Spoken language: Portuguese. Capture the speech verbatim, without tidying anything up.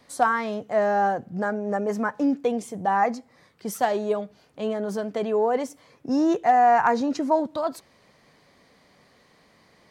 saem uh, na, na mesma intensidade que saíam em anos anteriores, e uh, a gente voltou a